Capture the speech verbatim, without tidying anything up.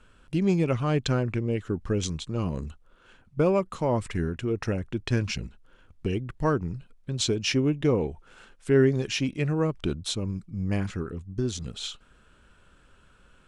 Deeming it a high time to make her presence known, Bella coughed here to attract attention, begged pardon, and said she would go, fearing that she interrupted some matter of business.